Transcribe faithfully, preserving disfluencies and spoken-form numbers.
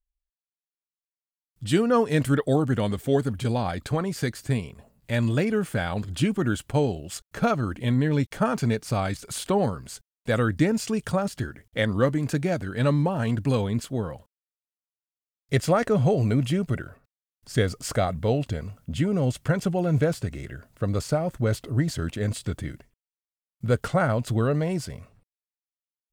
Juno entered orbit on the fourth of July twenty sixteen and later found Jupiter's poles covered in nearly continent-sized storms that are densely clustered and rubbing together in a mind-blowing swirl. "It's like a whole new Jupiter," says Scott Bolton, Juno's principal investigator from the Southwest Research Institute. "The clouds were amazing."